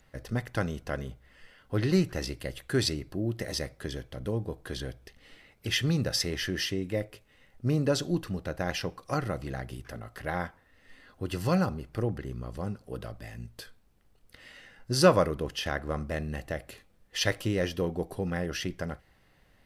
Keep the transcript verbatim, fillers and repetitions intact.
megtanítani, hogy létezik egy középút ezek között a dolgok között, és mind a szélsőségek, mind az útmutatások arra világítanak rá, hogy valami probléma van odabent. Zavarodottság van bennetek, sekélyes dolgok homályosítanak,